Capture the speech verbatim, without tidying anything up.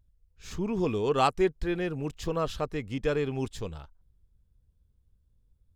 শুরু হলো রাতের ট্রেনের মূর্ছনার সাথে গিটারের মূর্ছনা